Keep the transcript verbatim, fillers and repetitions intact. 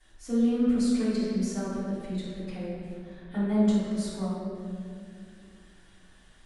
Selim prostrated himself at the feet of the cave, and then took the scroll.